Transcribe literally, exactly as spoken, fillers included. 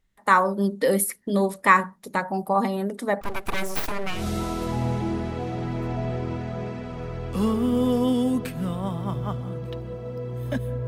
Tal, esse novo cargo que tu tá concorrendo, tu vai poder transicionar. Oh God.